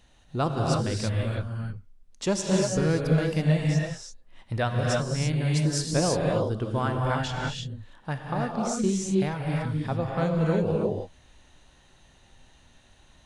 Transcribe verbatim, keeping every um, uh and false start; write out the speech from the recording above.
Lovers make a home, just as birds make a nest, and unless a man knows the spell of the divine passion, I hardly see how he can have a home at all.